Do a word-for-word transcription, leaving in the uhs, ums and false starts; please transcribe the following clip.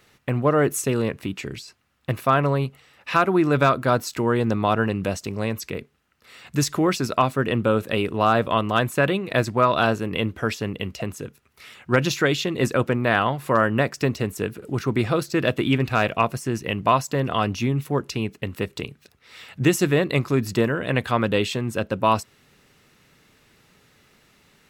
and what are its salient features? And finally, how do we live out God's story in the modern investing landscape? This course is offered in both a live online setting as well as an in-person intensive. Registration is open now for our next intensive, which will be hosted at the Eventide offices in Boston on June fourteenth and fifteenth. This event includes dinner and accommodations at the Boston